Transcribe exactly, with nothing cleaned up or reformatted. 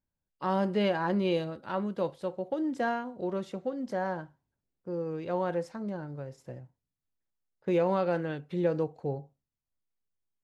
아, 네, 아니에요. 아무도 없었고, 혼자, 오롯이 혼자 그 영화를 상영한 거였어요. 그 영화관을 빌려놓고.